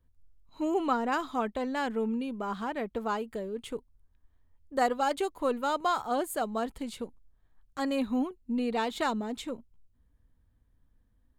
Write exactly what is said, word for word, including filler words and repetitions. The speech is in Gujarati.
હું મારા હોટલના રૂમની બહાર અટવાઈ ગયો છું, દરવાજો ખોલવામાં અસમર્થ છું અને હું નિરાશામાં છું.